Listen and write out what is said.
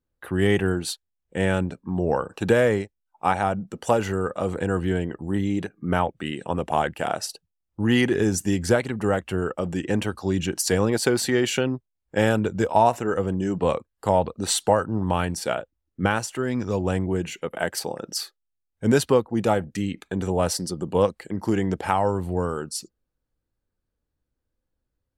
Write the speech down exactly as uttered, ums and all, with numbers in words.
creators, and more. Today, I had the pleasure of interviewing Reed Maltby on the podcast. Reed is the executive director of the Intercollegiate Sailing Association and the author of a new book called The Spartan Mindset: Mastering the Language of Excellence. In this book, we dive deep into the lessons of the book, including the power of words,